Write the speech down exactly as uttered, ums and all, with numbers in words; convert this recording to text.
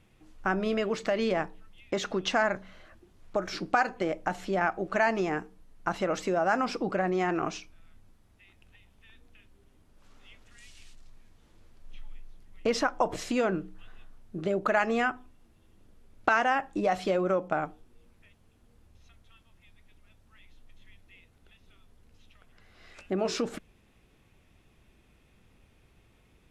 A mí me gustaría escuchar por su parte hacia Ucrania, hacia los ciudadanos ucranianos. Esa opción de Ucrania para y hacia Europa. Hemos sufrido